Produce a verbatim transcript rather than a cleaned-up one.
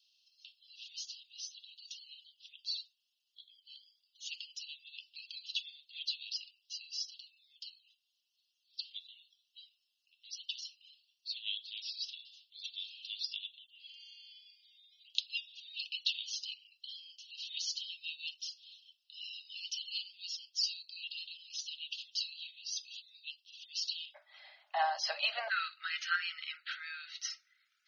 First time I studied Italian and French, and then the second time I went back after graduating to study more Italian. It's pretty cool. Yeah, it was interesting. So were your classes tough? Was it a tough study program? They were very interesting, and the first time I went, uh, my Italian wasn't so good. I'd only studied for two years before I went the first time. Uh, so even though my Italian improved